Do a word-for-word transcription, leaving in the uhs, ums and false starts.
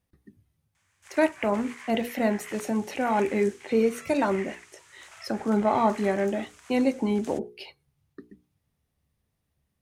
Tvärtom är det främst det centraleuropeiska landet som kommer vara avgörande enligt ny bok.